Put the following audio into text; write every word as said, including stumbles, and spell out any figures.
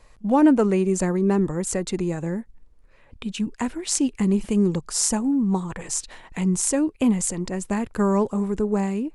One of the ladies I remember said to the other, "Did you ever see anything look so modest and so innocent as that girl over the way?"